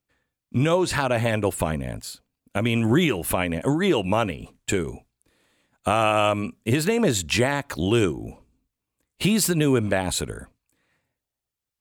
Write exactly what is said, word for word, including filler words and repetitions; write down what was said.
knows how to handle finance. I mean, real finance, real money, too. Um, his name is Jack Lew. He's the new ambassador.